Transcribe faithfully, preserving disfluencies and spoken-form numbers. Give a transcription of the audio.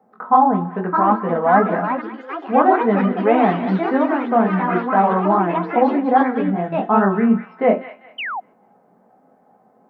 calling for the prophet Elijah. One of them ran and filled a sponge with sour wine, holding it up to him on a reed stick.